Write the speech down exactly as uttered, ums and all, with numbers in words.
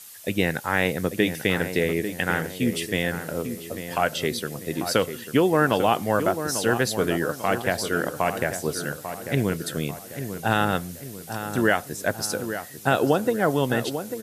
Again, I am a big Again, fan of Dave, and I'm a huge fan of, of Podchaser and what they do. So you'll learn a lot more about the service, whether you're a podcaster, a podcast listener, anyone in between, um, throughout this episode. Uh, one thing I will mention...